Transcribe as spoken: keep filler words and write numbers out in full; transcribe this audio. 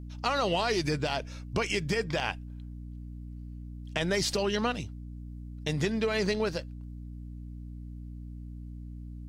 I don't know why you did that, but you did that. And they stole your money and didn't do anything with it.